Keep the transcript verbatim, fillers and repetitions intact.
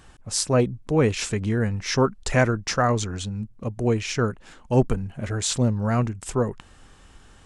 A slight, boyish figure in short, tattered trousers and a boy's shirt, open at her slim, rounded throat.